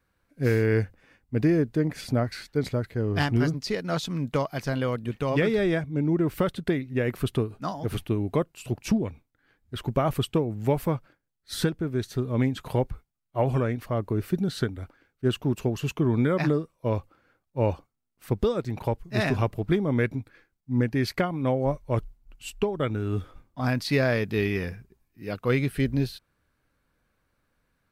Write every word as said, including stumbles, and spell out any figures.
Øh, men det, den, slags, den slags kan jo ja, han snyde. Præsenterer den også som en do- altså han laver den jo dobbelt. Ja, ja, ja, men nu er det jo første del, jeg ikke forstod. Nå, okay. Jeg forstod jo godt strukturen. Jeg skulle bare forstå, hvorfor selvbevidsthed om ens krop afholder en fra at gå i fitnesscenter. Jeg skulle tro, så skulle du netop ja. ned og, og forbedre din krop, hvis ja, ja. du har problemer med den. Men det er skammen over at stå dernede. Og han siger, at øh, jeg går ikke i fitness.